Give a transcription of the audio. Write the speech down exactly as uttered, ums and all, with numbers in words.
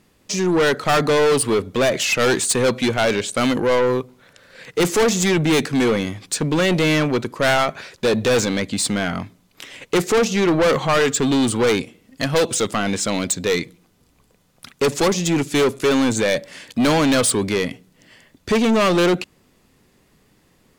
you to wear cargos with black shirts to help you hide your stomach rolls. It forces you to be a chameleon, to blend in with the crowd that doesn't make you smile. It forces you to work harder to lose weight in hopes of finding someone to date. It forces you to feel feelings that no one else will get. Picking on little